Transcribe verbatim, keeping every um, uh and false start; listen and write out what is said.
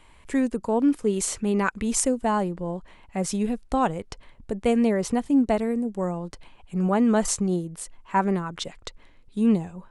True, the golden fleece may not be so valuable as you have thought it, but then there is nothing better in the world, and one must needs have an object, you know.